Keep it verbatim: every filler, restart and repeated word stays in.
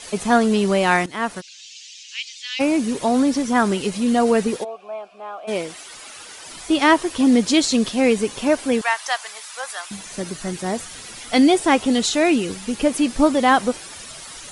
It's telling me we are in Africa. I desire you only to tell me if you know where the old lamp now is. The African magician carries it carefully wrapped up in his bosom, said the princess, and this I can assure you, because he pulled it out before.